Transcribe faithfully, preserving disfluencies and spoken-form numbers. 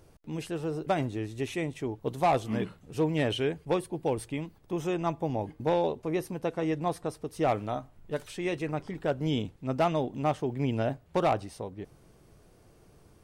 Myślę, że będzie z dziesięciu odważnych żołnierzy w Wojsku Polskim, którzy nam pomogą. Bo powiedzmy taka jednostka specjalna, jak przyjedzie na kilka dni na daną naszą gminę, poradzi sobie.